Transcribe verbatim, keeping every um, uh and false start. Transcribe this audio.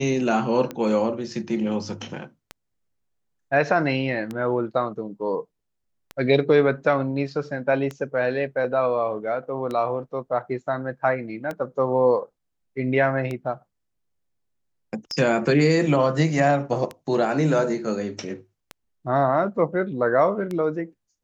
लाहौर कोई और भी सिटी में हो सकता है। ऐसा नहीं है, मैं बोलता हूँ तुमको। अगर कोई बच्चा उन्नीस सौ सैंतालीस से पहले पैदा हुआ होगा तो वो लाहौर तो पाकिस्तान में था ही नहीं ना, तब तो वो इंडिया में ही था। अच्छा, तो ये लॉजिक यार बहुत पुरानी लॉजिक हो गई फिर। हाँ हाँ, तो फिर लगाओ फिर लॉजिक।